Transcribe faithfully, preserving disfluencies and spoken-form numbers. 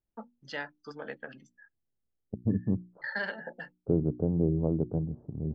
Ya, tus maletas listas. Pues depende, igual depende si me